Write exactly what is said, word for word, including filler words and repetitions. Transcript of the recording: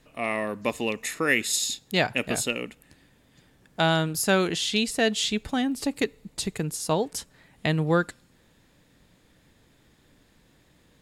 our Buffalo Trace yeah, episode. Yeah. Um, so she said she plans to co- to consult and work